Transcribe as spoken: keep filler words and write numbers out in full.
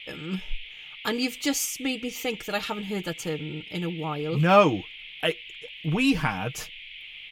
term, and you've just made me think that I haven't heard that term in a while. No, I, we had